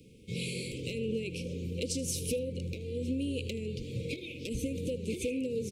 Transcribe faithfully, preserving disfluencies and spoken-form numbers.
and like it just filled all of me, and I think that the thing that was